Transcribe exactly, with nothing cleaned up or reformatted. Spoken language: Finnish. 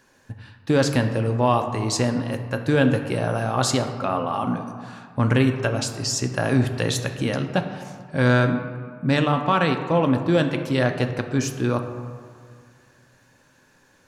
Työskentely vaatii sen, että työntekijällä ja asiakkaalla on, on riittävästi sitä yhteistä kieltä. Meillä on pari, kolme työntekijää, ketkä pystyy